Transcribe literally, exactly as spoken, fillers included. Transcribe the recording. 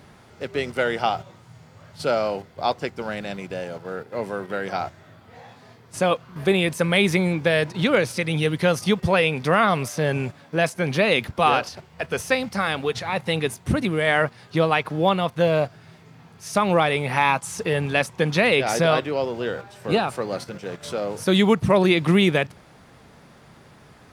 it being very hot. So I'll take the rain any day over over very hot. So, Vinny, it's amazing that you're sitting here because you're playing drums in Less Than Jake, but yeah. at the same time, which I think is pretty rare, you're like one of the songwriting hats in Less Than Jake. Yeah, so, I, I do all the lyrics for, yeah. for Less Than Jake. So, so you would probably agree that